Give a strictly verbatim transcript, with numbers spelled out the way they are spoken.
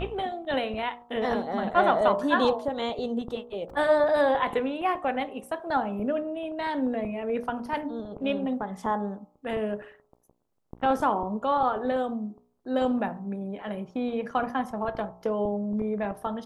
นิดนึงอะไรเงี้ยเออเหมือนข้อสอบสองที่ดิฟใช่ไหมอินทิเกรตเออเอออาจจะมียากกว่านั้นอีกสักหน่อยนู่นนี่นั่นอะไรเงี้ยมีฟังก์ชันนิดนึงฟังก์ชันเออแถวสองก็เริ่มเริ่มแบบมีอะไรที่ค่อนข้างเฉพาะเจาะจงมีแบบฟังก์